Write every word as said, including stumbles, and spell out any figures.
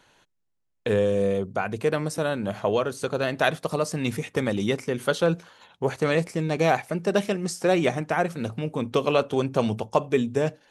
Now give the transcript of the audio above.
آه بعد كده مثلا حوار الثقة ده، انت عرفت خلاص ان في احتماليات للفشل واحتماليات للنجاح، فانت داخل مستريح، انت عارف انك ممكن تغلط وانت متقبل ده،